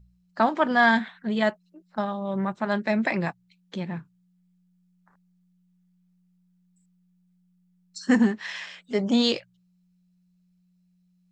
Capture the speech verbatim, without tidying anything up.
Kamu pernah lihat eh, makanan pempek nggak? Kira. Jadi